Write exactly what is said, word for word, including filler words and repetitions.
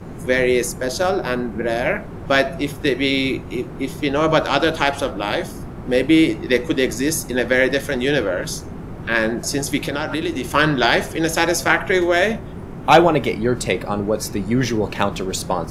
very special and rare. But if they be, if, if you know about other types of life, maybe they could exist in a very different universe. And since we cannot really define life in a satisfactory way, I want to get your take on what's the usual counter response